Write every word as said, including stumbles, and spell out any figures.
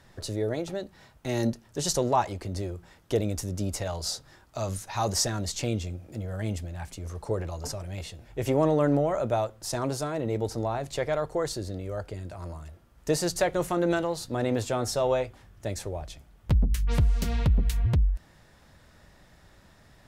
parts of your arrangement, and there's just a lot you can do getting into the details of how the sound is changing in your arrangement after you've recorded all this automation. If you want to learn more about sound design in Ableton Live, check out our courses in New York and online. This is Techno Fundamentals. My name is John Selway. Thanks for watching.